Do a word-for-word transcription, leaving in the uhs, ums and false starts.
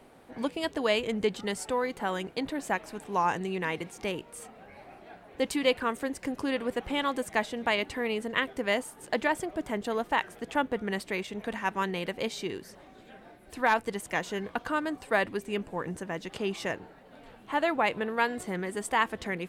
looking at the way Indigenous storytelling intersects with law in the United States. The two-day conference concluded with a panel discussion by attorneys and activists addressing potential effects the Trump administration could have on Native issues. Throughout the discussion, a common thread was the importance of education. Heather Whiteman runs H I M as a staff attorney